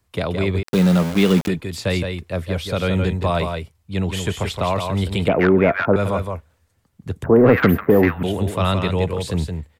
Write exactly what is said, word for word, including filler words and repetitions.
get away get with playing in a really good, good side, side if you're, if you're surrounded, surrounded by, by, you know, you know superstars, superstars and you can get away with it. However, the players themselves voting for Andy Robertson